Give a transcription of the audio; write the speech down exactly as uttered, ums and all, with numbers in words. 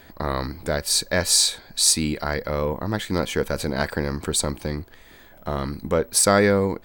Um, that's S C I O. I'm actually not sure if that's an acronym for something. Um, but S C I O